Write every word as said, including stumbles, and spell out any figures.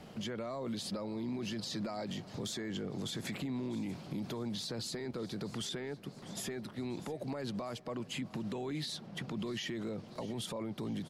geral, eles dão uma imunogenicidade, ou seja, você fica imune em torno de sessenta por cento a oitenta por cento, sendo que um pouco mais baixo para o tipo dois. Tipo dois chega, alguns falam em torno de